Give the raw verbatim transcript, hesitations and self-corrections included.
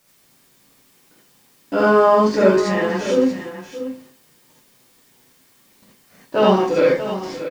Uh, let's go ten, actually. Don't have to.